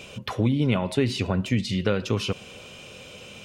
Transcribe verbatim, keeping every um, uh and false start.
图一鸟最喜欢聚集的就是